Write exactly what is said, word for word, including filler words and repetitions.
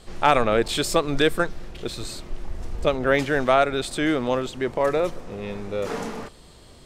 I don't know, it's just something different. This is something Grainger invited us to and wanted us to be a part of, and uh,